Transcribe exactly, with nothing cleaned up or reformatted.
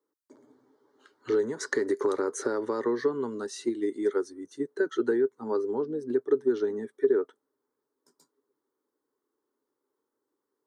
Женевская декларация о вооруженном насилии и развитии также дает нам возможность для продвижения вперед.